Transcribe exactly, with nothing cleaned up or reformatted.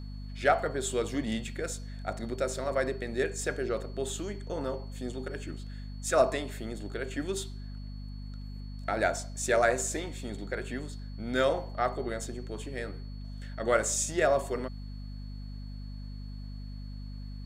Já para pessoas jurídicas, a tributação ela vai depender se a P J possui ou não fins lucrativos. Se ela tem fins lucrativos, aliás, se ela é sem fins lucrativos, não há cobrança de imposto de renda. Agora, se ela for uma